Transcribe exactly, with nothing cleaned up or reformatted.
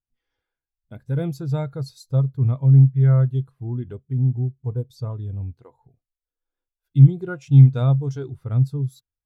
na kterém se zákaz startu na olympiádě kvůli dopingu podepsal jenom trochu. V imigračním táboře u francouzské